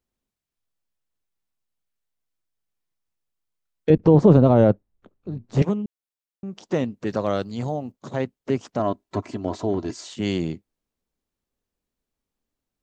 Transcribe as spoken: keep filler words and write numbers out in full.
えっと、そうですね。だから、自分起点って、だから日本帰ってきたの時もそうですし、